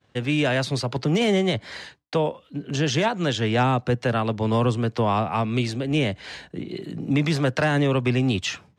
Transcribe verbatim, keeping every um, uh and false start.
vy a ja som sa potom... Nie, nie, nie. To, že žiadne, že ja, Peter alebo Noro sme to a, a my sme... Nie. My by sme traja neurobili nič.